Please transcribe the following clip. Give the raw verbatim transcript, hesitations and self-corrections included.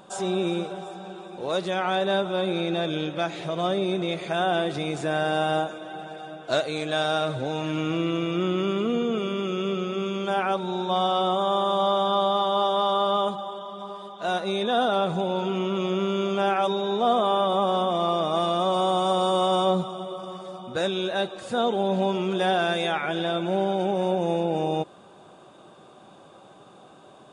وجعل بين البحرين حاجزا أإله مع الله أإله مع الله بل أكثرهم لا يعلمون.